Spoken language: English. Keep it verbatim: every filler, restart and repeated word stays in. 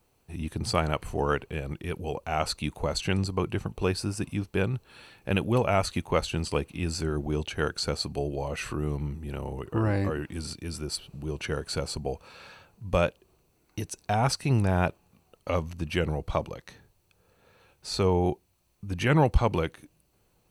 You can sign up for it, and it will ask you questions about different places that you've been. And it will ask you questions like, is there a wheelchair accessible washroom? You know, or, right. or is is this wheelchair accessible? But it's asking that of the general public. So the general public